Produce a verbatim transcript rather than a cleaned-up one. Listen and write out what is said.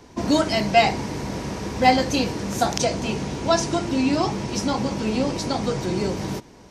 Good and bad, relative, subjective. What's good to you is not good to you, it's not good to you.